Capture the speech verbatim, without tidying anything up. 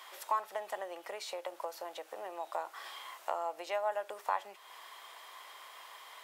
confidence అనేది increase చేయడం కోసం అని చెప్పి మేము ఒక విజయవాడ టు ఫ్యాషన్